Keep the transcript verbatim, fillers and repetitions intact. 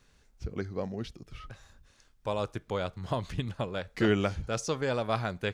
Se oli hyvä muistutus. Palautti pojat maan pinnalle. Kyllä. Tässä on vielä vähän